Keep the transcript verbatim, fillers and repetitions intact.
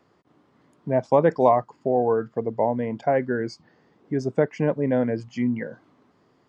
An athletic lock forward for the Balmain Tigers, he was affectionately known as "Junior".